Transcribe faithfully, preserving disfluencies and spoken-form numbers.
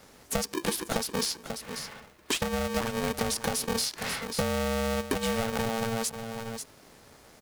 Cosmos, cosmos, cosmos. Cosmos, cosmos.